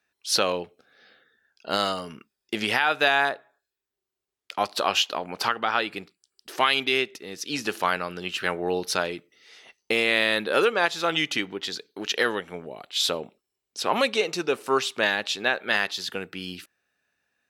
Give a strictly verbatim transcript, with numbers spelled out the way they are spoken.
So um, if you have that, I'll, I'll, I'm going to talk about how you can find it. And it's easy to find on the New Japan World site. And other matches on YouTube, which is which everyone can watch. So, so I'm going to get into the first match. And that match is going to be